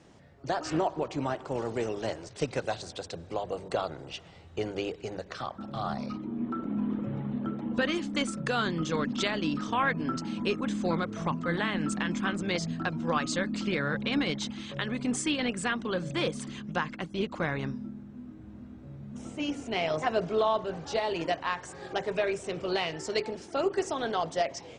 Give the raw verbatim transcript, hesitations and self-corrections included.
That's not what you might call a real lens. Think of that as just a blob of gunge in the, in the cup eye. But if this gunge or jelly hardened, it would form a proper lens and transmit a brighter, clearer image. And we can see an example of this back at the aquarium. Sea snails have a blob of jelly that acts like a very simple lens, so they can focus on an object